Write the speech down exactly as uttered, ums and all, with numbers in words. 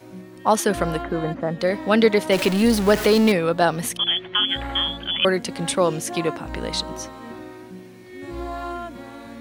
also from the Kuvan Center, wondered if they could use what they knew about mosquitoes in order to control mosquito populations.